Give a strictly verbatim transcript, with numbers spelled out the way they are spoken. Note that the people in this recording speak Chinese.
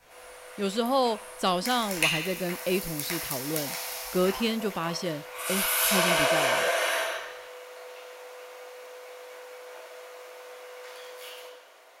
有时候早上我还在跟 A 同事讨论，隔天就发现，哎，他已经不在了。